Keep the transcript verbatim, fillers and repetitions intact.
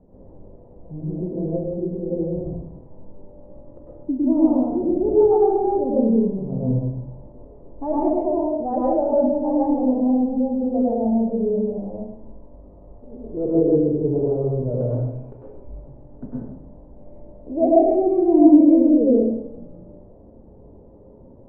ये